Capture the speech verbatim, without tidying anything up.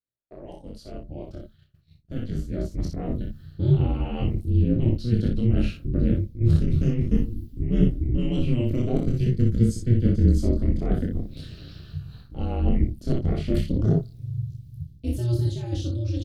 це боти. Так і зв'яз, насправді. А, і, ну, ти так думаєш, блін, ми, ми можемо продати тільки тридцять п'ять відсотків трафіку. А, це перша штука. І це означає, що дуже